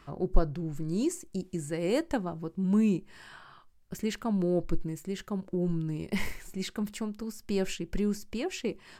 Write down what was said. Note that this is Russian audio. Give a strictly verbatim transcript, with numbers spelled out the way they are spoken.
упаду вниз, и из-за этого вот мы слишком опытные, слишком умные, слишком в чем-то успевшие, преуспевшие,